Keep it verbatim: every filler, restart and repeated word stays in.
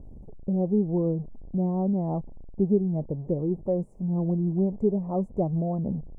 every word. Now, now, beginning at the very first, you know, when he went to the house that morning.